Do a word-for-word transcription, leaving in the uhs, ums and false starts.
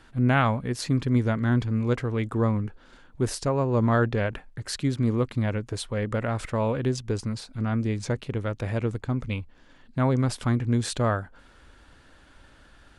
And now it seemed to me that Merrington literally groaned. With Stella Lamar dead, excuse me looking at it this way, but after all, it is business, and I'm the executive at the head of the company. Now we must find a new star.